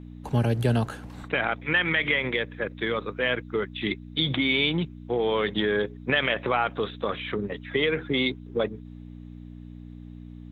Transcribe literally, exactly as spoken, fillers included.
maradjanak. Tehát nem megengedhető az az erkölcsi igény, hogy nemet változtasson egy férfi, vagy